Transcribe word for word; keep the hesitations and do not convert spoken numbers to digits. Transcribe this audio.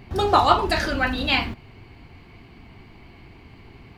มึงบอกว่ามึงจะคืนวันนี้ไง